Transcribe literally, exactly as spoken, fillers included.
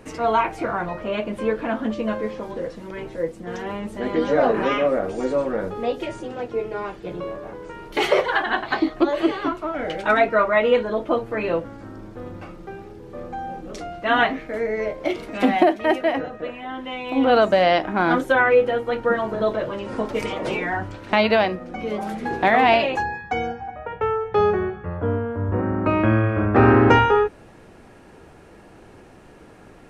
Relax your arm, okay? I can see you're kind of hunching up your shoulders. So you want to make sure it's nice and make it gently. Wiggle around, wiggle around. Make it seem like you're not getting relaxed. Well, it's not hard. All right, girl, ready? A little poke for you. Done. Hurt. Good. You give it a band-aid. A little bit, huh? I'm sorry, it does like burn a little bit when you poke it in there. How you doing? Good. All right. Okay.